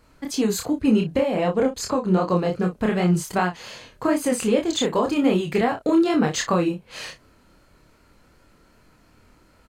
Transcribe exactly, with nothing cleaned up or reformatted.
u skupini B Europskog nogometnog prvenstva, koje se sljedeće godine igra u Njemačkoj.